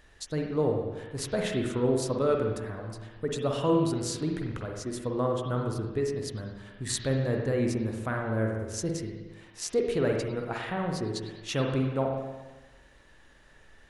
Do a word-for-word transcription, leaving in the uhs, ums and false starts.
State law, especially for all suburban towns, which are the homes and sleeping places for large numbers of businessmen who spend their days in the foul air of the city, stipulating that the houses shall be not